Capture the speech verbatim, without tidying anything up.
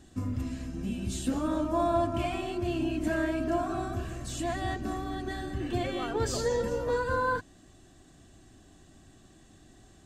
你说我给你太多，却不能给我什么。